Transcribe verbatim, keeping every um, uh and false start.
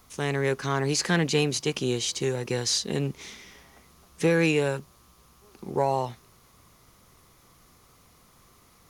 Flannery O'Connor. He's kind of James Dickey-ish too, I guess, and very uh, raw.